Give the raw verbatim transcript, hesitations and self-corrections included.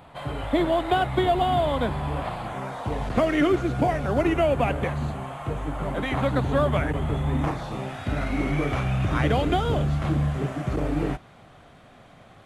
He will not be alone. Tony, who's his partner? What do you know about this? And he took a survey. I don't know.